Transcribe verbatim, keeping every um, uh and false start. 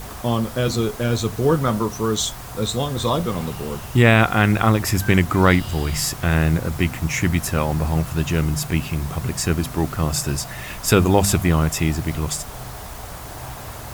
on as a as a board member for as as long as I've been on the board. Yeah, and Alex has been a great voice and a big contributor on behalf of the German-speaking public service broadcasters. So the loss of the I R T is a big loss